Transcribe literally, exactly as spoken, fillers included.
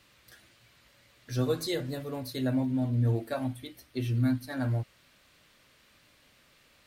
Je retire bien volontiers l'amendement numéro quarante-huit et je maintiens l'amendement